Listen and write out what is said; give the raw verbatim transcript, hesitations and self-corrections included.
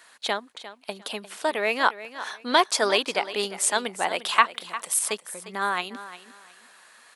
jumped, and came fluttering up, much elated at being summoned by the captain of the Sacred Nine.